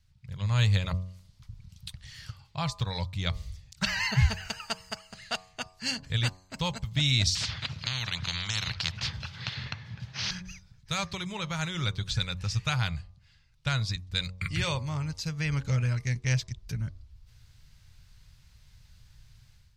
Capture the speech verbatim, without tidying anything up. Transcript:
Meillä on aiheena astrologia. Eli top viisi aurinkomerkit. Tää tuli mulle vähän yllätyksenä, että sä tähän, tän sitten... Joo, mä oon nyt sen viime kauden jälkeen keskittynyt